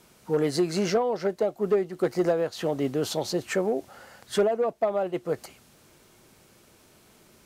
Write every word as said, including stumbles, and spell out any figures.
Pour les exigeants, jetez un coup d'œil du côté de la version des deux cent sept chevaux, cela doit pas mal dépoter.